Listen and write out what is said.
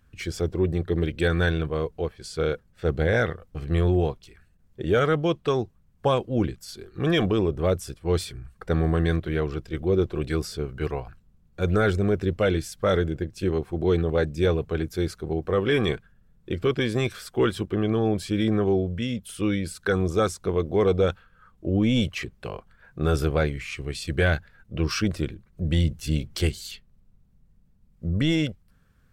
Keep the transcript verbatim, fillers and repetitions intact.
сотрудником регионального офиса эф бэ эр в Милуоки. Я работал по улице. Мне было двадцать восемь. К тому моменту я уже три года трудился в бюро. Однажды мы трепались с парой детективов убойного отдела полицейского управления, и кто-то из них вскользь упомянул серийного убийцу из канзасского города Уичито, называющего себя душитель би ти кей. Би